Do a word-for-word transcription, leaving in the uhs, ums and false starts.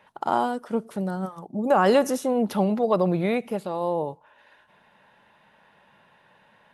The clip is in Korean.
아, 그렇구나. 오늘 알려주신 정보가 너무 유익해서